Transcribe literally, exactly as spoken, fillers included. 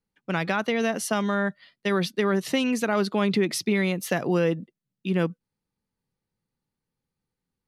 When I got there that summer, there were there were things that I was going to experience that would, you know,